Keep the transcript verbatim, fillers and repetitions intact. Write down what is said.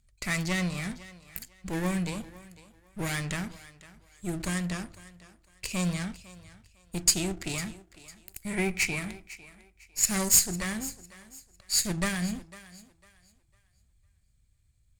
Tanzania, Burundi, Rwanda, Uganda, Kenya, Ethiopia, Eritrea, South Sudan, Sudan,